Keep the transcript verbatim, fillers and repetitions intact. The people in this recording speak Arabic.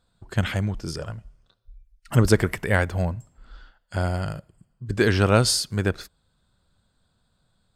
وكان حيموت الزلمة. أنا بتذكر كنت قاعد هون آه بدق الجرس مدى